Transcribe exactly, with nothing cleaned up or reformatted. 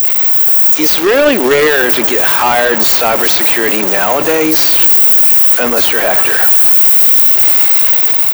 it's really rare to get hired in cybersecurity nowadays, unless you're Hector.